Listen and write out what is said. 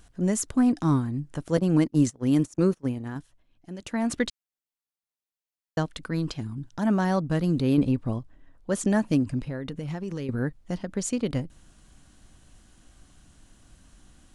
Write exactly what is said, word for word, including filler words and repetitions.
From this point on, the flitting went easily and smoothly enough, and the transportation itself to Greentown on a mild budding day in April was nothing compared to the heavy labor that had preceded it.